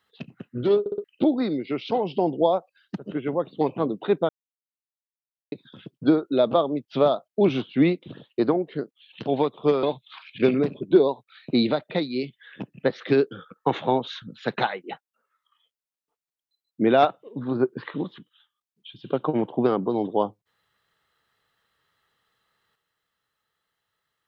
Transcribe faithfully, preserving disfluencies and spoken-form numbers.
de Pourim. Je change d'endroit parce que je vois qu'ils sont en train de préparer de la bar mitzvah où je suis. Et donc, pour votre ordre, je vais me mettre dehors et il va cailler parce que en France, ça caille. Mais là, vous, je ne sais pas comment trouver un bon endroit.